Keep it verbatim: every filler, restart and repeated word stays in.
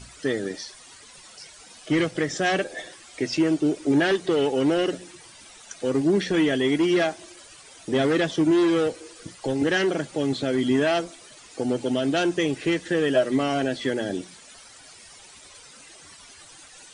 ustedes. Quiero expresar que siento un alto honor, orgullo y alegría de haber asumido con gran responsabilidad como comandante en jefe de la Armada Nacional.